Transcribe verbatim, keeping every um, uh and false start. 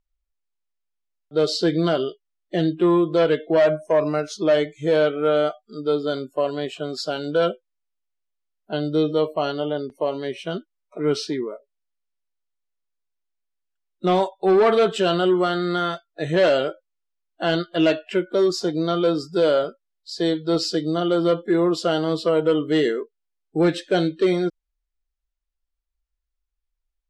the signal into the required formats, like here uh, there's information sender and this is the final information receiver. Now over the channel, when uh, here an electrical signal is there, say if the signal is a pure sinusoidal wave which contains